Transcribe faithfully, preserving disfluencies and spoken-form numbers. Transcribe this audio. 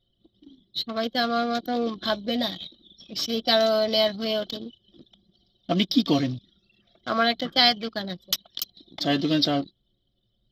সবাই তো আমার মতো ভাববে না, সেই কারণে আর হয়ে ওঠেনি। আপনি কি করেন? আমার একটা চায়ের দোকান আছে। চায়ের দোকানে চা